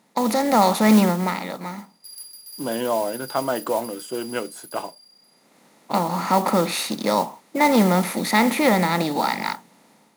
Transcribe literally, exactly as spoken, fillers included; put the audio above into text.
哦，真的哦，所以你们买了吗？没有，因为他卖光了，所以没有吃到。哦，好可惜哦。那你们釜山去了哪里玩啊？